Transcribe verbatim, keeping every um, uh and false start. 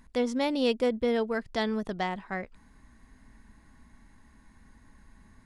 There's many a good bit of work done with a bad heart.